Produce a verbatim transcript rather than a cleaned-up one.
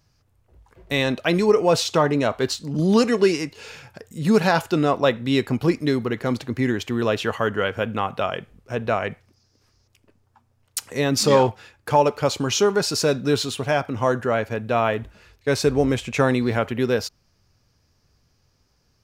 And I knew what it was starting up. It's literally, it, you would have to not like be a complete noob when it comes to computers to realize your hard drive had not died, had died. And so yeah. called up customer service. I said, this is what happened. Hard drive had died. The guy said, well, Mister Charney, we have to do this.